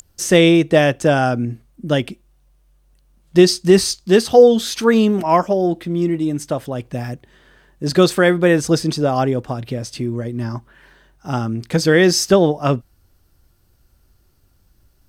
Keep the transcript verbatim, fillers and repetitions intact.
say that um, like this this this whole stream, our whole community and stuff like that. This goes for everybody that's listening to the audio podcast too right now, because um, there is still a